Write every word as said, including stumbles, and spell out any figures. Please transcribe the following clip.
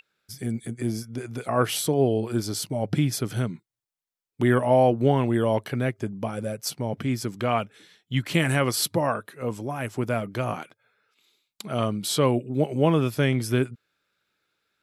in, is the, the, our soul is a small piece of him. We are all one. We are all connected by that small piece of God. You can't have a spark of life without God. Um, so w- one of the things that